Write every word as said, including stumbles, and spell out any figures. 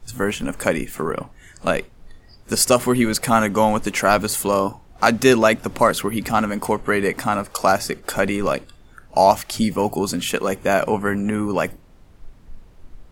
version of Cudi for real. Like the stuff where he was kind of going with the Travis flow. I did like the parts where he kind of incorporated kind of classic Cudi like off key vocals and shit like that over new like